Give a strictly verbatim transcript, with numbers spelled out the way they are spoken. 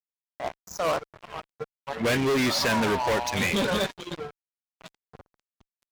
When will you send the report to me?